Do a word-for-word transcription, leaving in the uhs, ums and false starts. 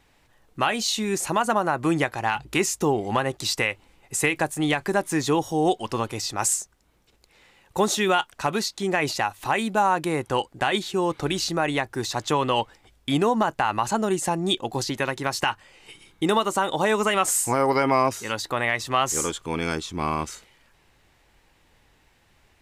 毎週さまざまな分野からゲストをお招きして生活に役立つ情報をお届けします。今週は株式会社ファイバーゲート代表取締役社長の猪俣正則さんにお越しいただきました。猪俣さん、おはようございます。おはようございます。よろしくお願いします。よろしくお願いします。